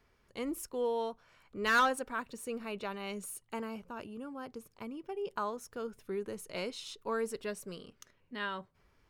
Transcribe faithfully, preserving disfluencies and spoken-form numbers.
in school, now as a practicing hygienist. And I thought, you know what? Does anybody else go through this ish, or is it just me? No.